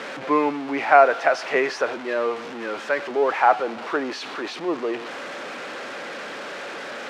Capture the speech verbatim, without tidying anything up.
boom, we had a test case that, you know, you know, thank the Lord, happened pretty pretty smoothly.